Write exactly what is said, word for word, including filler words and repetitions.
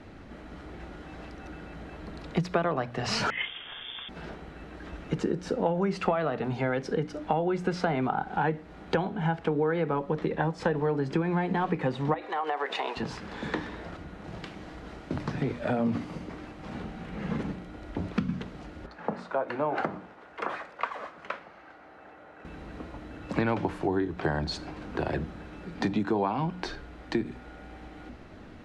It's better like this. It's it's always twilight in here. It's it's always the same. I, I don't have to worry about what the outside world is doing right now because right now never changes. Hey, um, Scott, you know, you know, before your parents died, did you go out? Did